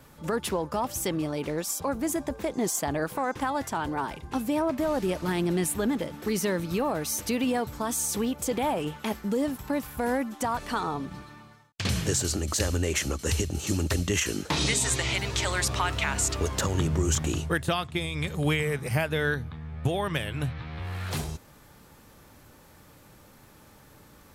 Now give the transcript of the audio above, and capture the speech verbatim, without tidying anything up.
virtual golf simulators, or visit the fitness center for a Peloton ride. Availability at Langham is limited. Reserve your Studio Plus suite today at live preferred dot com. This is an examination of the hidden human condition. This is the Hidden Killers Podcast with Tony Bruschi. We're talking with Heather Boorman.